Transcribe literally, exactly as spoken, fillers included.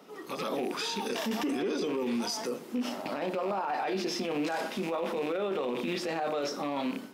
I was like, oh shit, there is a room in this stuff. I ain't gonna lie, I used to see him knock people out for real though. He used to have us um